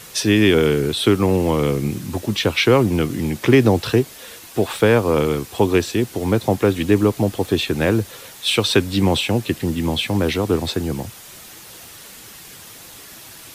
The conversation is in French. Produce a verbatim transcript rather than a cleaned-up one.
C'est, euh, selon euh, beaucoup de chercheurs, une, une clé d'entrée pour faire euh, progresser, pour mettre en place du développement professionnel sur cette dimension qui est une dimension majeure de l'enseignement.